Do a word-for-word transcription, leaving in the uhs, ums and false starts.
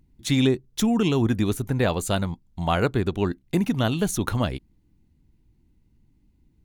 കൊച്ചിയിലെ ചൂടുള്ള ഒരു ദിവസത്തിന്റെ അവസാനം മഴ പെയ്തപ്പോൾ എനിക്ക് നല്ല സുഖമായി.